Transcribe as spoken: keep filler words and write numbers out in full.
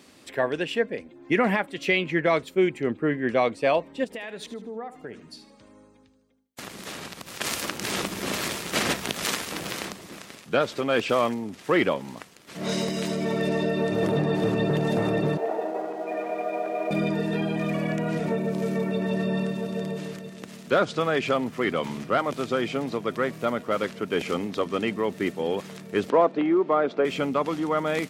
to cover the shipping. You don't have to change your dog's food to improve your dog's health. Just add a scoop of Rough Greens. Destination Freedom. Destination Freedom, dramatizations of the great democratic traditions of the Negro people, is brought to you by station W M A